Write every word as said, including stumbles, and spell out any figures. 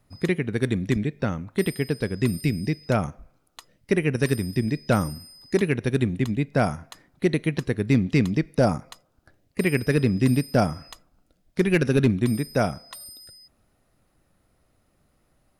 Kita kita taka dim dim dittam. Kita kita taka dim dim ditta. Kita kita taka dim dim dittam. Kita kita taka dim dim ditta. Kita kita taka dim dim ditta. Kita kita taka dim dim ditta. Kita kita taka dim dim ditta.